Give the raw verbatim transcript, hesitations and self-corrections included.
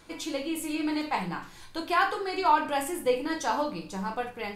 अच्छी लगी इसीलिए मैंने पहना। तो क्या तुम मेरी और ड्रेसेस देखना चाहोगे जहां पर